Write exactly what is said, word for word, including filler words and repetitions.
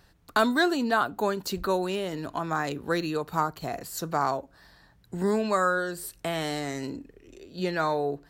I'm really not going to go in on my radio podcasts about rumors and, you know,